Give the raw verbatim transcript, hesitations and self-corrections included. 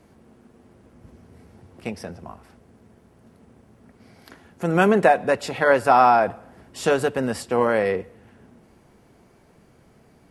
King sends him off. From the moment that, that Scheherazade shows up in the story,